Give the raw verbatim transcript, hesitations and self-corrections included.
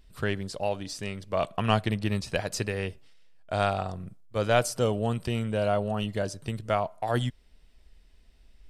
cravings, all these things, but I'm not going to get into that today. Um, but that's the one thing that I want you guys to think about. Are you